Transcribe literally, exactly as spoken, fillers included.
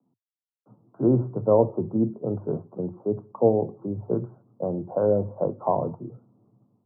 Greece developed a deep interest in physical research and parapsychology.